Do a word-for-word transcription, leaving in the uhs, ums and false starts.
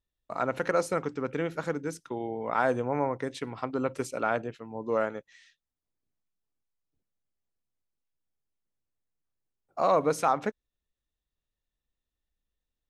انا فاكر اصلا كنت بترمي في اخر الديسك وعادي، ماما ما كانتش الحمد لله بتسأل عادي في الموضوع يعني. اه بس على فكرة،